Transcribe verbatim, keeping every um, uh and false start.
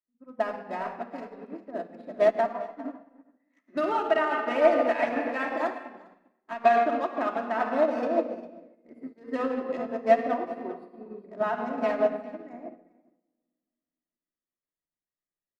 grudava o gato, acredita? Deixa eu ver, tava duas braças, aí o gato assim. Agora eu tô mostrando, mas tava ele. Esses dias eu, eu levei até um susto. Lá vem ela assim, né?